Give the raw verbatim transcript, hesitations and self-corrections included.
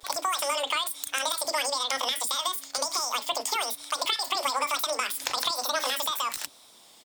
If you pull like some low-numbered cards, um, there's actually people on eBay that are going for the master set of this, and they pay like freaking killings. Like the crappy free play will go for like seventy bucks. Like it's crazy because they're going for the master set, so